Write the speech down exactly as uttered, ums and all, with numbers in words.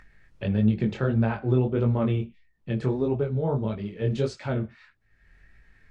And then you can turn that little bit of money into a little bit more money and just kind of